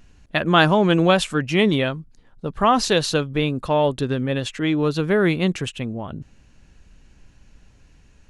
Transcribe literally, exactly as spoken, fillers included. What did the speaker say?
At my home in West Virginia, the process of being called to the ministry was a very interesting one.